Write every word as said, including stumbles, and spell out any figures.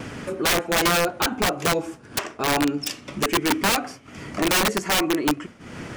LiveWire, unplug both um, the tribute plugs, and then this is how I'm going to include